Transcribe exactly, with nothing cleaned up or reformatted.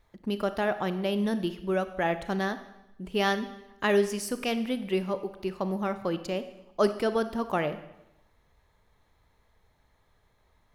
আধ্যাত্মিকতাৰ অন্যান্য দিশবোৰক প্ৰাৰ্থনা, ধ্যান আৰু যীচুকেন্দ্ৰিক দৃঢ় উক্তিসমূহৰ সৈতে ঐক্যবদ্ধ কৰে।